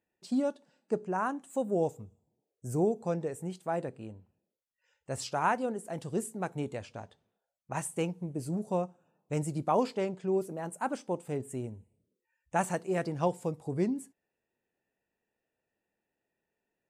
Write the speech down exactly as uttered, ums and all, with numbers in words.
geplant, verworfen. So konnte es nicht weitergehen. Das Stadion ist ein Touristenmagnet der Stadt. Was denken Besucher, wenn sie die Baustellenklos im Ernst-Abbe-Sportfeld sehen? Das hat eher den Hauch von Provinz